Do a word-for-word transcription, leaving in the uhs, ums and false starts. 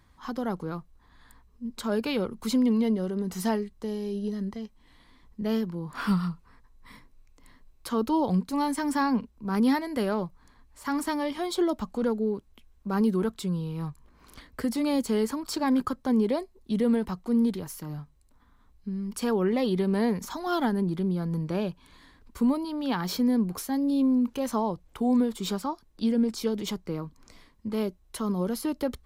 하더라고요. 저에게 구십육 년 여름은 두 살 때이긴 한데 네, 뭐 저도 엉뚱한 상상 많이 하는데요. 상상을 현실로 바꾸려고 많이 노력 중이에요. 그중에 제일 성취감이 컸던 일은 이름을 바꾼 일이었어요. 음, 제 원래 이름은 성화라는 이름이었는데 부모님이 아시는 목사님께서 도움을 주셔서 이름을 지어두셨대요. 근데 전 어렸을 때부터